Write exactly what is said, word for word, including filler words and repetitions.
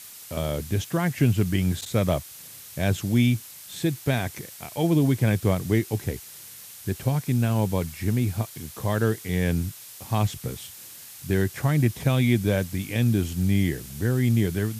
uh, distractions are being set up as we sit back. Over the weekend, I thought, wait, okay, they're talking now about Jimmy Carter in hospice. They're trying to tell you that the end is near, very near. They're,